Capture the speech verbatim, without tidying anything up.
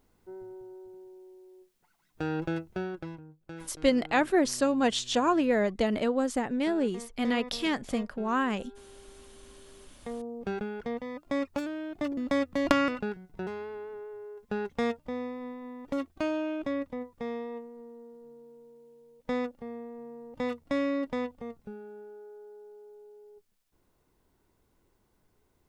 It's been ever so much jollier than it was at Millie's, and I can't think why.